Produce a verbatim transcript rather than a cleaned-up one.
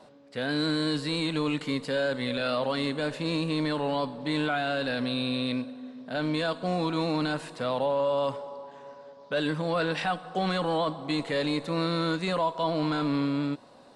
تنزيل الكتاب لا ريب فيه من رب العالمين. أم يقولون افتراه بل هو الحق من ربك لتنذر قوما